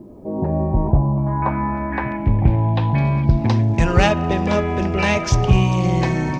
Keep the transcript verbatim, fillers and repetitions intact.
and wrap him up in black skin.